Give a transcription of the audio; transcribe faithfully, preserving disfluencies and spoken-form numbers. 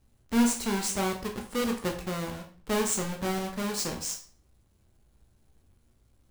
These two stopped at the foot of the throne, facing Bonaccosus.